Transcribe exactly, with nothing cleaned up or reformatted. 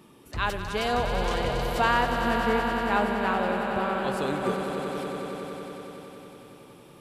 Out of jail on five hundred thousand dollars bond. Oh, so you good.